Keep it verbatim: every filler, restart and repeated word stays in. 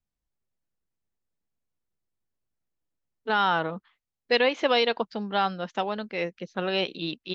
Claro, pero ahí se va a ir acostumbrando. Está bueno que, que salga y, y